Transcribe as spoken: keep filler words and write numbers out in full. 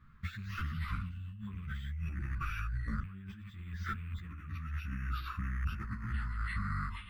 Moje życie jest chęcią.